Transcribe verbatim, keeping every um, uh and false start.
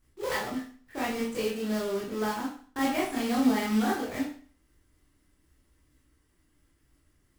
Well, cried Miss Daisy Miller with a laugh, I guess I know my own mother.